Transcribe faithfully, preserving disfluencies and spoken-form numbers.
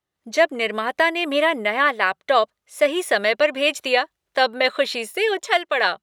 जब निर्माता ने मेरा नया लैपटॉप सही समय पर भेज दिया तब मैं खुशी से उछल पड़ा।